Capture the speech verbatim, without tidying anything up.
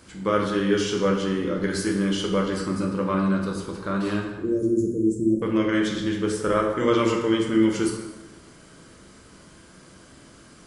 bardziej, jeszcze bardziej agresywnie, jeszcze bardziej skoncentrowani na to spotkanie. Uważam, że powinniśmy na pewno ograniczyć liczbę strat i uważam, że powinniśmy mimo wszystko